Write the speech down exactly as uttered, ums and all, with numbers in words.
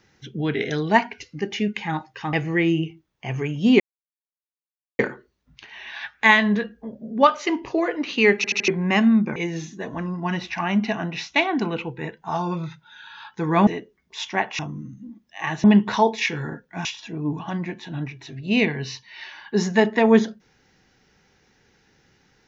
would elect the two councils every every year. And what's important here to remember is that when one is trying to understand a little bit of the Roman stretch um, as Roman culture uh, through hundreds and hundreds of years, is that there was